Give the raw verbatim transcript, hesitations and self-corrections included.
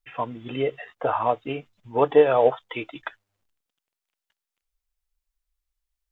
die Familie Esterházy wurde er auch tätig.